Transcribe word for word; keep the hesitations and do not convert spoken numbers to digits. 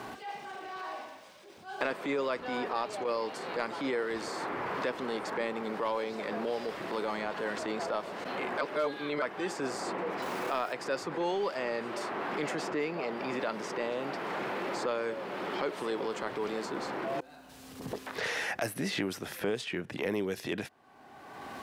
And I feel like the arts world down here is definitely expanding and growing, and more and more people are going out there and seeing stuff. Like this is uh, accessible and interesting and easy to understand, so hopefully it will attract audiences. As this year was the first year of the Anywhere Theatre